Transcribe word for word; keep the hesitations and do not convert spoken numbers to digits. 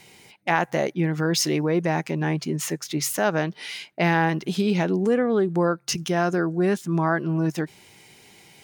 at that university way back in nineteen sixty-seven. And he had literally worked together with Martin Luther